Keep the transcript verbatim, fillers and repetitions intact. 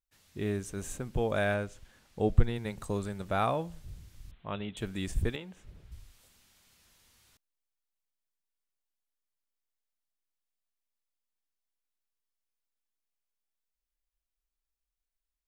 is as simple as opening and closing the valve on each of these fittings.